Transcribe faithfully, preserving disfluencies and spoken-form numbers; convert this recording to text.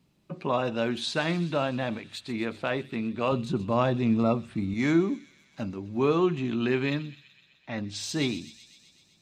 Apply those same dynamics to your faith in God's abiding love for you and the world you live in and see